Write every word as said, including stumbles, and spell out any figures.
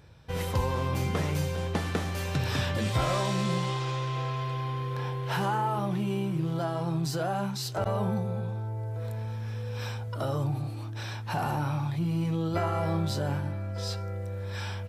for me. And oh, how he loves us, oh, oh, how he loves us.